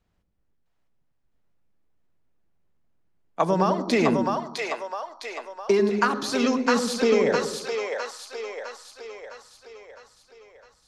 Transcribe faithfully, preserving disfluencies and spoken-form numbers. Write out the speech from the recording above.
of a mountain, of a mountain, of a mountain, in absolute despair.